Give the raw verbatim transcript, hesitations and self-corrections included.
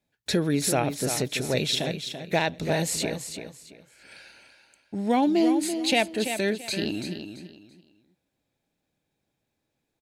to resolve the situation. God bless you. Romans chapter thirteen.